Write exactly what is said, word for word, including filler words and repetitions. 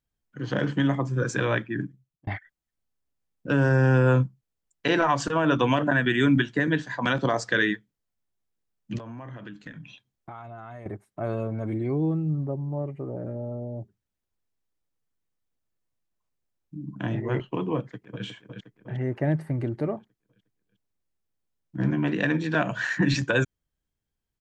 مش عارف مين اللي حاطط الأسئلة العجيبة دي. آه... إيه العاصمة اللي دمرها نابليون بالكامل في حملاته العسكرية؟ دمرها بالكامل. انا عارف آه نابليون دمر آه أيوه، هي خد وقتك يا باشا. هي كانت في انجلترا. أنا مالي، أنا مش دعوة. مش عايز.